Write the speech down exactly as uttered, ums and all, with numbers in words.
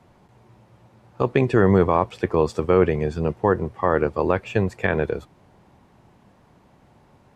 Helping to remove obstacles to voting is an important part of Elections Canada.